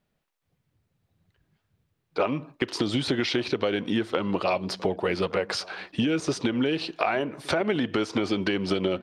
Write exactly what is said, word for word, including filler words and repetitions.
Dann gibt es eine süße Geschichte bei den I F M Ravensburg Razorbacks. Hier ist es nämlich ein Family Business in dem Sinne.